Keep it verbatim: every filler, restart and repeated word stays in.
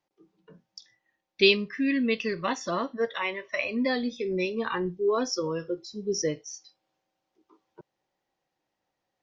Dem Kühlmittel Wasser wird eine veränderliche Menge an Borsäure zugesetzt.